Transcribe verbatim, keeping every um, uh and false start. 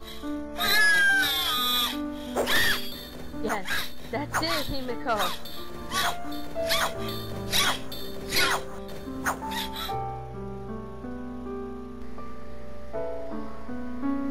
Yes, that's it, Himiko.